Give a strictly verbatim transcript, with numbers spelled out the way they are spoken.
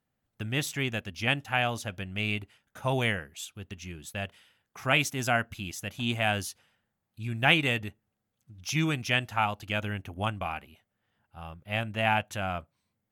The mystery that the Gentiles have been made co-heirs with the Jews, that Christ is our peace, that he has united Jew and Gentile together into one body, um, and that uh,